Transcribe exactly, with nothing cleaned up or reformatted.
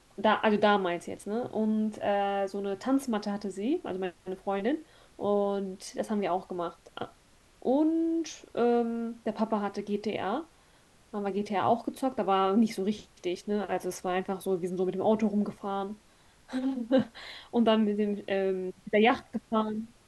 Da, also damals jetzt, ne? Und äh, so eine Tanzmatte hatte sie, also meine Freundin. Und das haben wir auch gemacht. Und ähm, der Papa hatte G T A. Haben wir G T A auch gezockt, aber nicht so richtig, ne? Also es war einfach so, wir sind so mit dem Auto rumgefahren und dann mit dem ähm, mit der Yacht gefahren.